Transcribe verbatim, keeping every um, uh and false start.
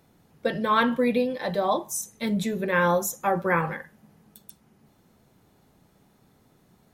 but non-breeding adults and juveniles are browner.